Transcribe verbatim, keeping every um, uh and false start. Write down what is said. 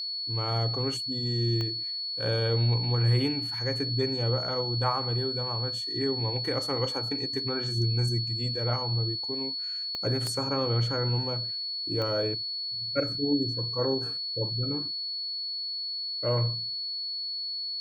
ما كانوش بي آه، م- ملهيين في حاجات الدنيا بقى، وده عمل ايه وده ما عملش ايه، وما ممكن اصلا ما يبقاش عارفين ايه التكنولوجيز اللي نزلت الجديده. لا، هم بيكونوا قاعدين في الصحراء، ما بيبقاش عارف ان هم ي- يعرفوا يفكروا في ربنا. اه.